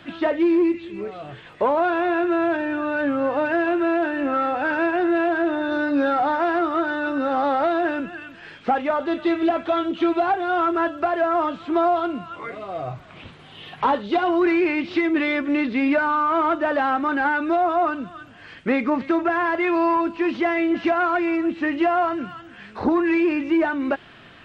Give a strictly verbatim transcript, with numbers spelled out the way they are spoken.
شدید فریاد تفلکان چو برآمد بر آسمان از جوری شمر ابن زیاد الامان امان میگفت و بعد او چو شهنشاه این سجان خون ریزیم